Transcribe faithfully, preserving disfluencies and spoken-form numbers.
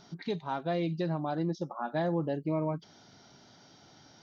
के भागा, एक जन हमारे में से भागा है, वो डर के मारे वहां